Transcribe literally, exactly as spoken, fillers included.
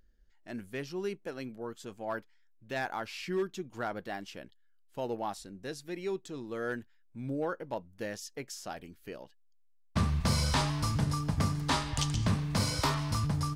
and visually appealing works of art that are sure to grab attention. Follow us in this video to learn more about this exciting field.